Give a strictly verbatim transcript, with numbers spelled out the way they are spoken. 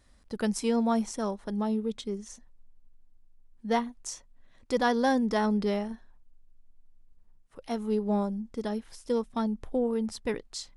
to conceal myself and my riches. That did I learn down there. For every one did I still find poor in spirit,